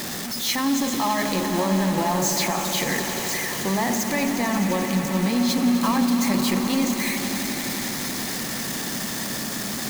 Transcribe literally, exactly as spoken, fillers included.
Chances are it wasn't well structured. Let's break down what information architecture is